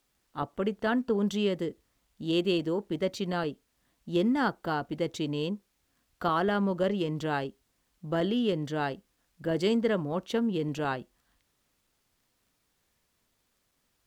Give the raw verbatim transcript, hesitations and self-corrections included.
அப்படித்தான் தோன்றியது ஏதேதோ பிதற்றினாய் என்ன அக்கா பிதற்றினேன் காலாமுகர் என்றாய் பலி என்றாய் கஜேந்திர மோட்சம் என்றாய்.